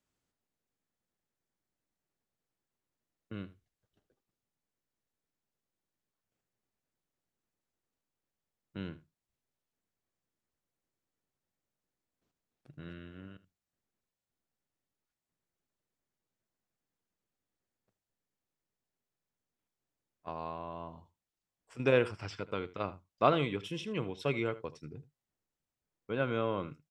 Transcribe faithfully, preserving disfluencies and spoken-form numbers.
음. 음. 음. 아. 군대를 가 다시 갔다 오겠다. 나는 여친 십 년 못 사귀게 할 것 같은데. 왜냐면